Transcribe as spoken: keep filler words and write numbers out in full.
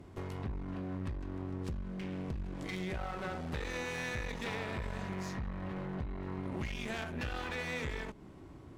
We are not there yet. We have not